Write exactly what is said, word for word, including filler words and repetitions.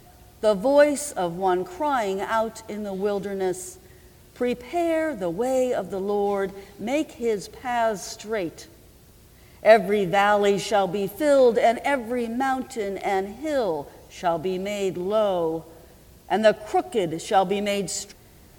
the voice of one crying out in the wilderness, prepare the way of the Lord, make his paths straight. Every valley shall be filled, and every mountain and hill shall be made low, and the crooked shall be made straight,